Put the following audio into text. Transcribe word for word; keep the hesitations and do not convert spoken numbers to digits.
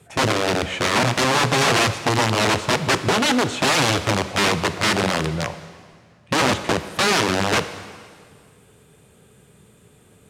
to the show. There will be arrested and all this stuff, but that doesn't say anything of the pardon I know. He was conferring what